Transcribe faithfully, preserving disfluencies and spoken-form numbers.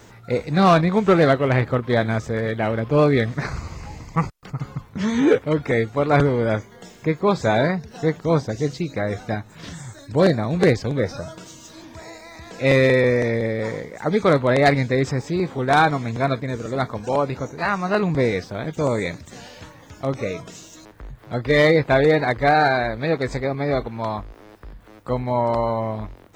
Eh, no, ningún problema con las escorpianas, eh, Laura, todo bien. Ok, por las dudas. Qué cosa, ¿eh? Qué cosa, qué chica esta. Bueno, un beso, un beso. Eh, a mí cuando por ahí alguien te dice, sí, fulano, mengano tiene problemas con vos, dijo, ah, mandale un beso, ¿eh? Todo bien. Ok. Ok, está bien. Acá medio que se quedó medio como... Como...